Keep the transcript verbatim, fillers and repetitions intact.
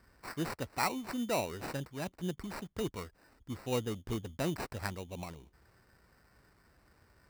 risk a thousand dollars sent wrapped in a piece of paper before they'd pay the banks to handle the money.